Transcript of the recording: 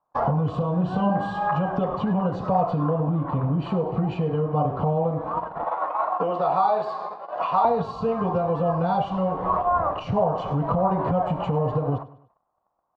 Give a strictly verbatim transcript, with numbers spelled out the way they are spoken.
on this song. This song's jumped up two hundred spots in one week, and we sure appreciate everybody calling. It was the highest highest single that was on national charts, recording country charts, that was